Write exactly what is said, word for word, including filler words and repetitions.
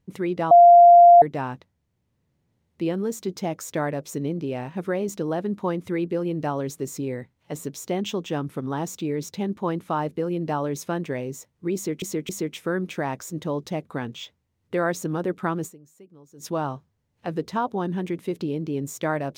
three dollars. The unlisted tech startups in India have raised eleven point three billion dollars this year, a substantial jump from last year's ten point five billion dollars fundraise, research, research, research firm tracks and told TechCrunch. There are some other promising signals as well. Of the top one hundred fifty Indian startups